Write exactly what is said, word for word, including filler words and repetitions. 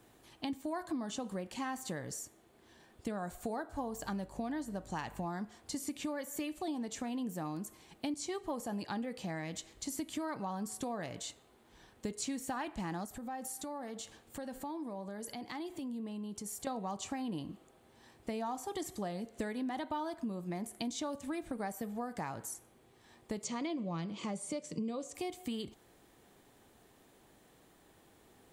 and four commercial-grade casters. There are four posts on the corners of the platform to secure it safely in the training zones and two posts on the undercarriage to secure it while in storage. The two side panels provide storage for the foam rollers and anything you may need to stow while training. They also display thirty metabolic movements and show three progressive workouts. The ten in one has six no-skid feet